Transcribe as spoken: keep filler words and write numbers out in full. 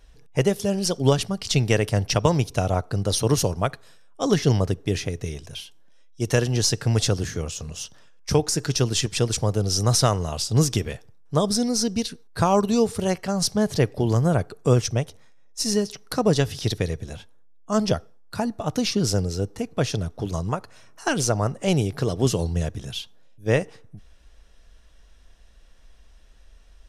Hedeflerinize ulaşmak için gereken çaba miktarı hakkında soru sormak alışılmadık bir şey değildir. Yeterince sıkı mı çalışıyorsunuz? Çok sıkı çalışıp çalışmadığınızı nasıl anlarsınız gibi. Nabzınızı bir kardiyo frekans metre kullanarak ölçmek size kabaca fikir verebilir. Ancak kalp atış hızınızı tek başına kullanmak her zaman en iyi kılavuz olmayabilir. Ve